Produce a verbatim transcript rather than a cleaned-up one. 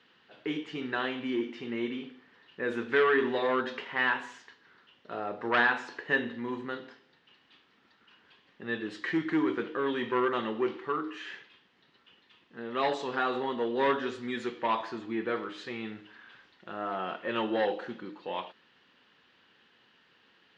eighteen ninety, eighteen eighty. It has a very large cast uh, brass pinned movement. And it is cuckoo with an early bird on a wood perch. And it also has one of the largest music boxes we have ever seen uh, in a wall cuckoo clock.